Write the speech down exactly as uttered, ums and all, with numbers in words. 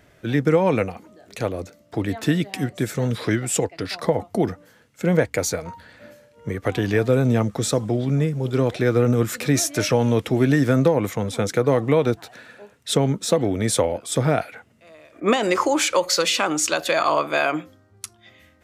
Liberalerna, kallad Politik utifrån sju sorters kakor, för en vecka sedan. Med partiledaren Nyamko Sabuni, moderatledaren Ulf Kristersson och Tove Livendal från Svenska Dagbladet, som Sabuni sa så här. Människors också känsla tror jag av